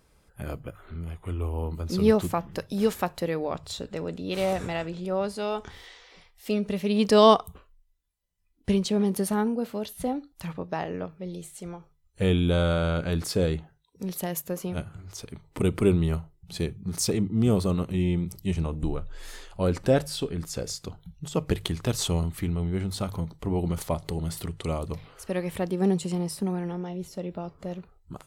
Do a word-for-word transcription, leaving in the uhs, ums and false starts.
Eh vabbè, quello penso io ho tu... fatto io ho fatto rewatch, devo dire, meraviglioso. Film preferito Principe Mezzo Sangue, forse, troppo bello, bellissimo. È il è il sei. Il sesto, sì. Eh, il sei. Pure, pure il mio. Sì, il sei, il mio sono i, io ce ne ho due. Ho il terzo e il sesto. Non so perché il terzo è un film che mi piace un sacco, proprio come è fatto, come è strutturato. Spero che fra di voi non ci sia nessuno che non ha mai visto Harry Potter. Ma